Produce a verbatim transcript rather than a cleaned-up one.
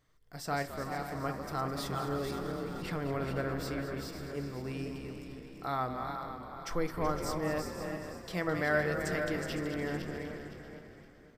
aside from, from Michael Thomas, who's really becoming one of the better receivers in the league. Um, Traquan Smith, Cameron Meredith, Ted Ginn Junior